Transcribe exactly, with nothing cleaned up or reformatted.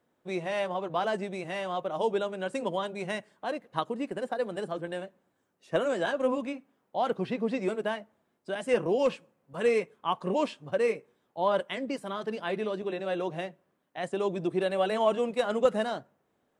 भी हैं, वहां पर बालाजी भी हैं, वहां पर अहोबिलम में नरसिंह भगवान भी हैं। अरे ठाकुर जी कितने सारे मंदिर साउथ इंडिया में, शरण में जाएं प्रभु की और खुशी खुशी जीवन बिताएं। तो ऐसे रोष भरे, आक्रोश भरे और एंटी सनातनी आइडियोलॉजी को लेने वाले लोग हैं, ऐसे लोग भी दुखी रहने वाले हैं। और जो उनके अनुगत है ना,